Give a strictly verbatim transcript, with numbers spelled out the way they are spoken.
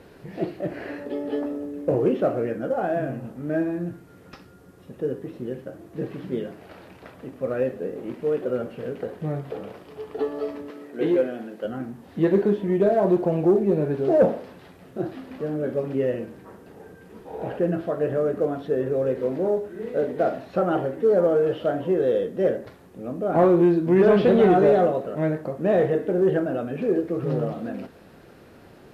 Oh oui, ça reviendra, hein, mais c'était difficile ça, difficile. Il faut être, il faut être dans le ouais. Le et maintenant. Il n'y avait que celui-là, Air de Congo, ou il y en avait d'autres? Oh, il y en avait combien? Parce qu'une fois que j'avais commencé à jouer au Congo, euh, ça m'arrêtait, alors j'ai changé d'air. Ah, vous, vous les enchaîniez les airs à l'autre. Ouais, mais je ne perdais jamais la mesure, toujours mmh. la même.